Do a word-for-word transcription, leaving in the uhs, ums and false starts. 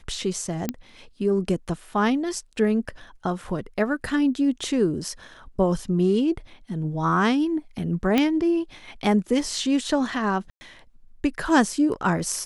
she said. "You'll get the finest drink of whatever kind you choose, both mead and wine and brandy, and this you shall have because you are